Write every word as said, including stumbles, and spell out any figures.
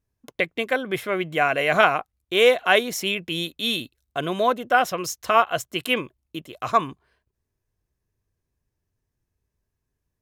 Technical विश्वविद्यालयः AICTE. अनुमोदिता संस्था अस्ति किम् इति अहं